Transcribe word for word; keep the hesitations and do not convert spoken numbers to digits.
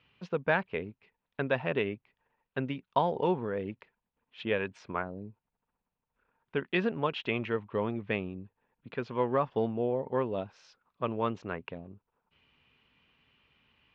the backache, and the headache, and the all-over ache," she added, smiling. "There isn't much danger of growing vain because of a ruffle more or less on one's nightgown."